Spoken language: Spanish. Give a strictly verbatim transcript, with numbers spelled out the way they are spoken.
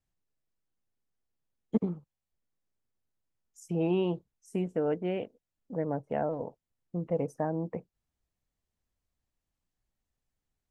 Sí, sí, se oye demasiado interesante.